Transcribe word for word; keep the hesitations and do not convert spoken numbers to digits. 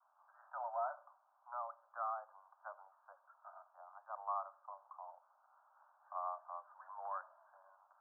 He's still alive? No, he died in seventy-six. Uh, yeah, I got a lot of phone calls uh, of remorse and